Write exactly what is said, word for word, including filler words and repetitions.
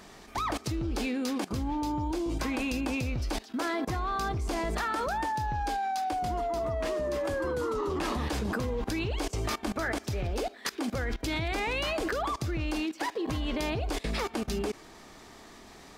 To you, Gulpreet, my dog says ah woo. Gulpreet, birthday, birthday, Gulpreet, happy B-Day, happy B-Day.